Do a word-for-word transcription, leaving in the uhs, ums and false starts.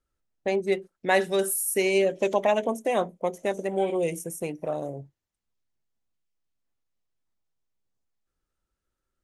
Entendi. Mas você foi comprado há quanto tempo? Quanto tempo demorou esse, assim, pra...